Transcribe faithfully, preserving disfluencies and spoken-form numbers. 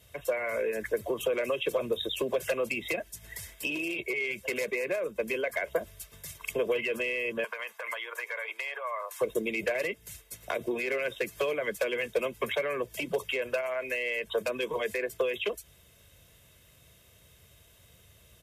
en el transcurso de la noche cuando se supo esta noticia y eh, que le apedraron también la casa, lo cual llamé inmediatamente al mayor de carabineros, a fuerzas militares, acudieron al sector, lamentablemente no encontraron los tipos que andaban eh, tratando de cometer estos hechos.